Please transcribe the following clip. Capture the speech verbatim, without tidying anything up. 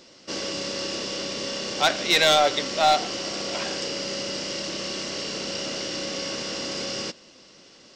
I, you know, I could, uh,